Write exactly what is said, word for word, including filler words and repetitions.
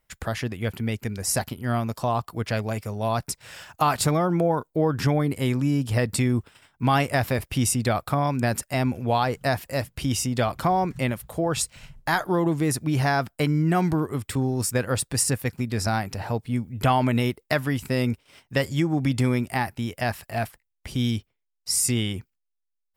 pressure that you have to make them the second you're on the clock, which I like a lot. Uh, to learn more or join a league, head to my f f p c dot com. That's M Y F F P C dot com. And of course, at RotoViz, we have a number of tools that are specifically designed to help you dominate everything that you will be doing at the F F P C.